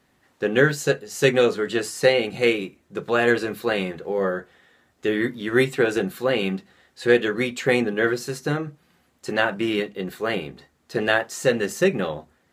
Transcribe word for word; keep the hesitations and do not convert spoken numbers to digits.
The nerve signals were just saying, hey, the bladder's inflamed or the urethra is inflamed, so we had to retrain the nervous system to not be inflamed, to not send the signal